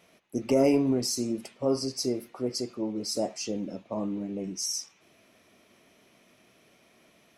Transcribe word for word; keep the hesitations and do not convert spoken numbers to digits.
The game received positive critical reception upon release.